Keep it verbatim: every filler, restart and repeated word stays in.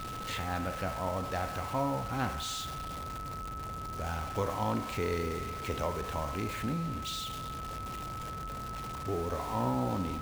و در ها هست و قرآن که کتاب تاریخ نیست، قرآنی